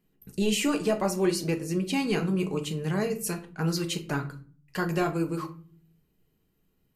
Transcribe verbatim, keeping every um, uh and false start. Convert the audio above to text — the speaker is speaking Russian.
И еще я позволю себе это замечание, оно мне очень нравится. Оно звучит так. Когда вы выходите...